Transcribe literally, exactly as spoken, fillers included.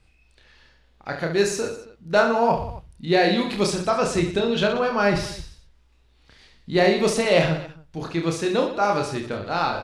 A cabeça dá nó. E aí o que você estava aceitando já não é mais. E aí você erra, porque você não estava aceitando. Ah,